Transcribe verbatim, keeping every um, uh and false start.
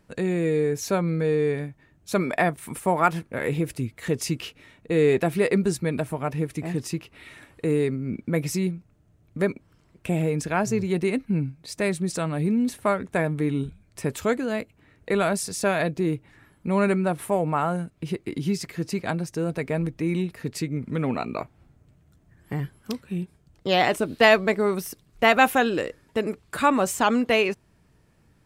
øh, som, øh, som er, får ret heftig kritik. Øh, der er flere embedsmænd, der får ret heftig ja. kritik. Øh, man kan sige, hvem kan have interesse i det? Ja, det er enten statsministeren og hendes folk, der vil tage trykket af, eller også så er det nogle af dem, der får meget hissig kritik andre steder, der gerne vil dele kritikken med nogle andre. Ja, okay. Ja, altså, der, man kan jo, der er i hvert fald, den kommer samme dag.